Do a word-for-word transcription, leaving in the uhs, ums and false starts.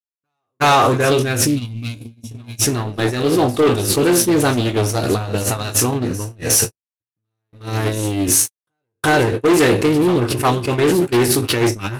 Ah, o delas não é assim não, né? Assim não, mas elas vão todas, todas as minhas amigas lá da sala vão nessa. Mas, cara, pois é, tem uma que falam que é o mesmo preço que a Smart,